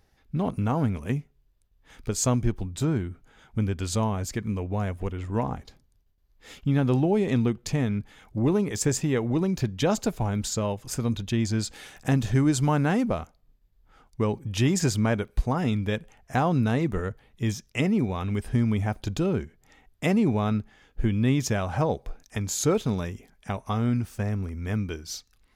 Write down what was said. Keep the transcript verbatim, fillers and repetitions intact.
Not knowingly, but some people do when their desires get in the way of what is right. You know, the lawyer in Luke ten, willing, it says here, willing to justify himself, said unto Jesus, "And who is my neighbor?" Well, Jesus made it plain that our neighbor is anyone with whom we have to do, anyone who needs our help, and certainly our own family members.